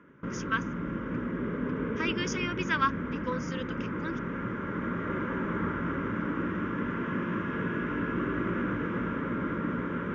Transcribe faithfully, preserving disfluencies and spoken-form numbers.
します。配偶者用ビザは離婚すると結婚